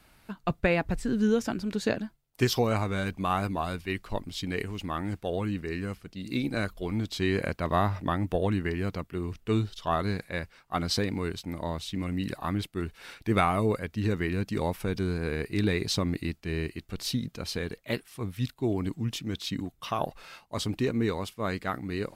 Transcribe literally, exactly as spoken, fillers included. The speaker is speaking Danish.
og bære partiet videre, sådan som du ser det? Det tror jeg har været et meget, meget velkomment signal hos mange borgerlige vælgere, fordi en af grundene til, at der var mange borgerlige vælgere, der blev dødtrætte af Anders Samuelsen og Simon Emil Ammitzbøll, det var jo, at de her vælgere, de opfattede L A som et, et parti, der satte alt for vidtgående ultimative krav, og som dermed også var i gang med